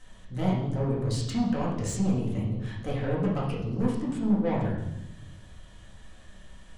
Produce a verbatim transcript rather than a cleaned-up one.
Then, though it was too dark to see anything, they heard the bucket lifted from the water.